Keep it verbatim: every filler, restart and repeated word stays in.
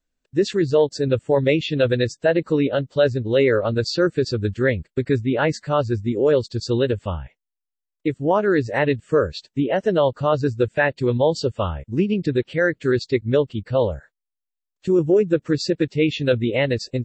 This results in the formation of an aesthetically unpleasant layer on the surface of the drink, because the ice causes the oils to solidify. If water is added first, the ethanol causes the fat to emulsify, leading to the characteristic milky color. To avoid the precipitation of the anise in